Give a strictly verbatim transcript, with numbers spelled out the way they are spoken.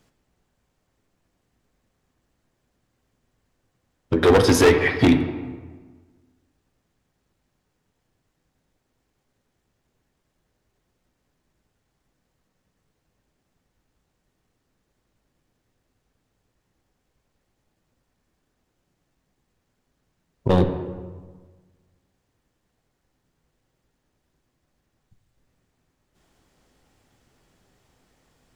اتجبرت ازاي؟ احكي لي. مم.